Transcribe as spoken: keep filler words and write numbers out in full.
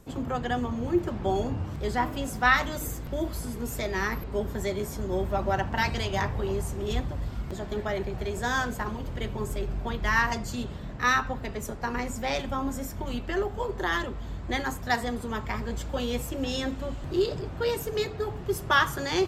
Um programa muito bom. Eu já fiz vários cursos no Senac, vou fazer esse novo agora para agregar conhecimento. Eu já tenho quarenta e três anos, há muito preconceito com idade. Ah, porque a pessoa está mais velha, vamos excluir. Pelo contrário, né? Nós trazemos uma carga de conhecimento e conhecimento do espaço, né?